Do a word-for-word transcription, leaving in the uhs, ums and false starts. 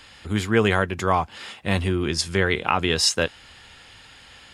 who's really hard to draw and who is very obvious that